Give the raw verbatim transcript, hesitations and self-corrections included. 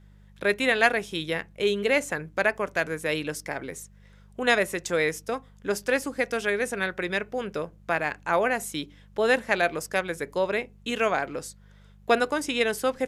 Retiran la rejilla e ingresan para cortar desde ahí los cables. Una vez hecho esto, los tres sujetos regresan al primer punto para, ahora sí, poder jalar los cables de cobre y robarlos. Cuando consiguieron su objetivo,